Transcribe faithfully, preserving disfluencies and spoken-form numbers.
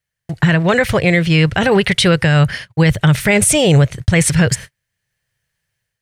had a wonderful interview about a week or two ago with uh, Francine with Place of Hope.